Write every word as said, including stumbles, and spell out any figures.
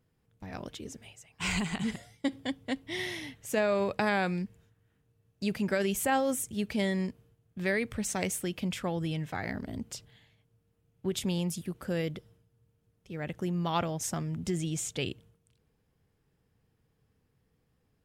biology is amazing. So um, you can grow these cells. You can very precisely control the environment, which means you could theoretically model some disease state.